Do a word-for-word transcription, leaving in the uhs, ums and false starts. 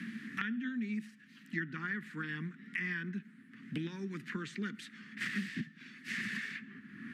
underneath your diaphragm and blow with pursed lips.